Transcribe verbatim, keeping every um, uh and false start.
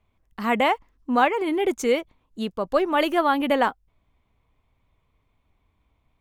அட மழை நின்னுடுச்சு. இப்ப போய் மளிகை வாங்கிடலாம்.